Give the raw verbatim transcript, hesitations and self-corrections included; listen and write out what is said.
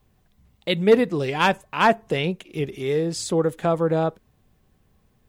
Admittedly, I I think it is sort of covered up.